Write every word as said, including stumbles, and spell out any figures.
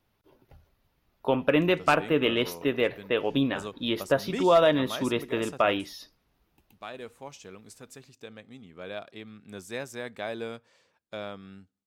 Comprende parte del este de Herzegovina y está situada en el sureste del país. Bei der Vorstellung ist tatsächlich der Mac Mini, weil er eben eine sehr, sehr geile ähm,